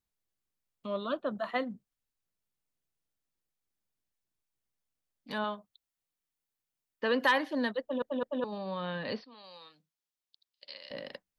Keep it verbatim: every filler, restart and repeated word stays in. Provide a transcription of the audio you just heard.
والله طب ده حلو. اه. طب انت عارف ان بيت الهوت اللي هو اسمه آه،